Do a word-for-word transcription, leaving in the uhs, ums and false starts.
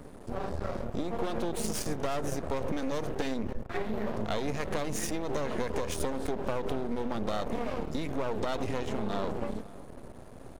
enquanto outras cidades de porte menor têm. Aí recai em cima da questão que eu pauto o meu mandato, igualdade regional.